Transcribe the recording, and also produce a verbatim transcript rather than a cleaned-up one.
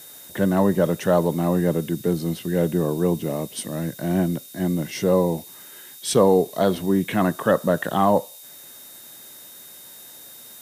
okay, now we got to travel, now we got to do business, we got to do our real jobs, right? And and the show. So as we kind of crept back out,